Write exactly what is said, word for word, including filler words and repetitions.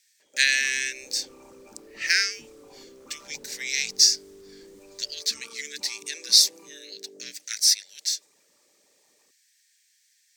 And how do we create the ultimate unity in this world of Atzilut?